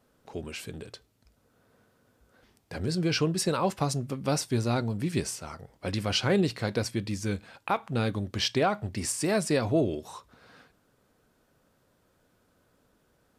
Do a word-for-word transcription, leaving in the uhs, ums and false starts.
komisch findet. Da müssen wir schon ein bisschen aufpassen, was wir sagen und wie wir es sagen. Weil die Wahrscheinlichkeit, dass wir diese Abneigung bestärken, die ist sehr, sehr hoch.